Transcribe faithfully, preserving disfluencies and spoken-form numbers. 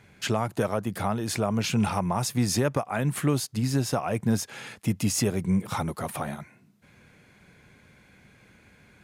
Schlag der radikal-islamischen Hamas. Wie sehr beeinflusst dieses Ereignis die diesjährigen Chanukka-Feiern?